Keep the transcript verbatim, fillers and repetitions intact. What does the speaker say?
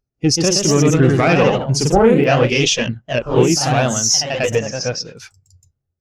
His testimony proved vital in supporting the allegation that police violence had been excessive.